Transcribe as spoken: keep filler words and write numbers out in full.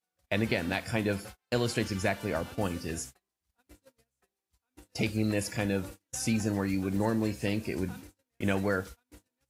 And again, that kind of illustrates exactly our point, is taking this kind of season where you would normally think it would, you know, where